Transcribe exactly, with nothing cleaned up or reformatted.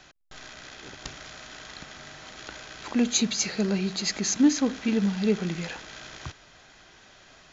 включи психологический смысл фильма револьвер